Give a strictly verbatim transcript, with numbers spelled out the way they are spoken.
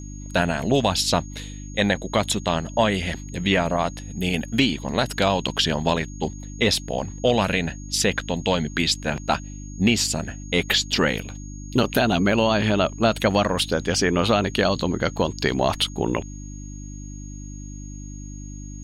tänään luvassa. Ennen kuin katsotaan aihe ja vieraat, niin viikon lätkäautoksi on valittu Espoon Olarin sekton toimipisteeltä Nissan X-Trail. No tänään meillä on aiheena lätkävarusteet ja siinä olisi ainakin auto, mikä konttiin mahtuisi kunnolla.